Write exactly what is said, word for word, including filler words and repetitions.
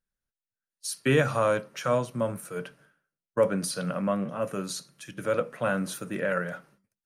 Speer hired Charles Mumford Robinson among others to develop plans for the area.